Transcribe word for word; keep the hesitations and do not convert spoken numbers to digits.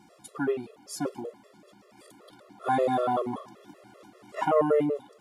It's pretty simple. I am powering